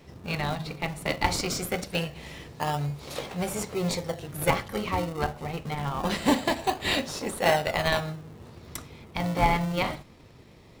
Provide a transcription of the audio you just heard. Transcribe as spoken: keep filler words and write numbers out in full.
You know, she kind of said, actually, she said to me, um, Missus Green should look exactly how you look right now. She said, and um, and then yeah.